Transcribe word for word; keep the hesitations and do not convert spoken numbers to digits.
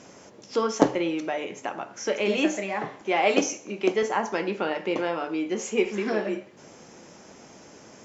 so Saturday we buy Starbucks. So at least ya at least you can just ask money from like periyamma mummy just save little bit